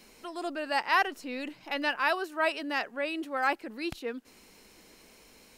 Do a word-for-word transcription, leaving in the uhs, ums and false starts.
A little bit of that attitude, and that I was right in that range where I could reach him.